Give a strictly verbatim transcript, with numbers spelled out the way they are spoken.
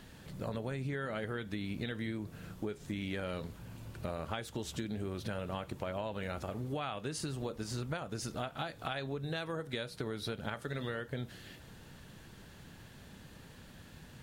On the way here, I heard the interview with the uh, uh, high school student who was down at Occupy Albany, and I thought, wow, this is what this is about. This is I, I, I would never have guessed there was an African-American